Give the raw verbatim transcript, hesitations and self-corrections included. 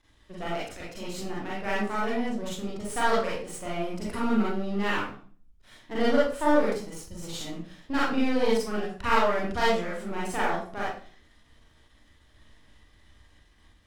with that expectation that my grandfather has wished me to celebrate this day and to come among you now. And I look forward to this position, not merely as one of power and pleasure for myself, but